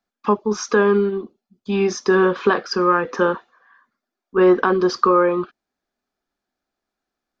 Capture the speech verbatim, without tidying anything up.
Popplestone used a flexowriter with underscoring.